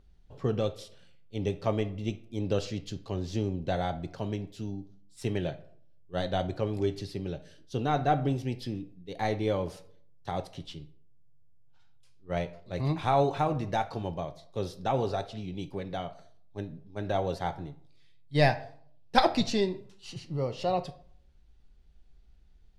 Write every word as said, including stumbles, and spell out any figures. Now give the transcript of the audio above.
products in the comedic industry to consume that are becoming too similar, right? That are becoming way too similar. So now that brings me to the idea of Tout Kitchen, right? Like mm-hmm. how how did that come about? Because that was actually unique when that when when that was happening. Yeah, Tout Kitchen. Well, shout out to